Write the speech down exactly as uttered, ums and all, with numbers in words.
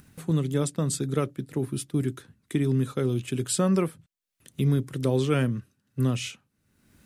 Фон радиостанции «Град Петров» историк Кирилл Михайлович Александров. И мы продолжаем наш